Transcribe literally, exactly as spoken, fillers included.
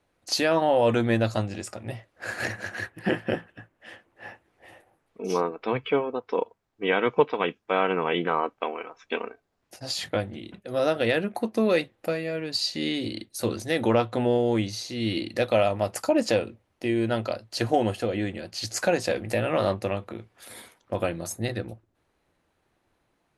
治安は悪めな感じですかね。まあ、東京だと、やることがいっぱいあるのがいいなと思いますけどね。確かに。まあなんかやることはいっぱいあるし、そうですね、娯楽も多いし、だからまあ疲れちゃうっていうなんか地方の人が言うにはち疲れちゃうみたいなのはなんとなくわかりますね、でも。